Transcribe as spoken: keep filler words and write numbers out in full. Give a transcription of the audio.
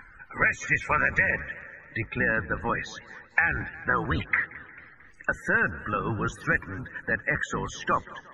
Rest is for the dead, declared the voice, and the weak. A third blow was threatened that Exor stopped.